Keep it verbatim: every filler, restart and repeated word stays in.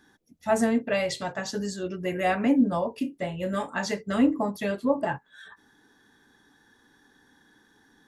fazer um empréstimo, a taxa de juros dele é a menor que tem. Eu não, a gente não encontra em outro lugar.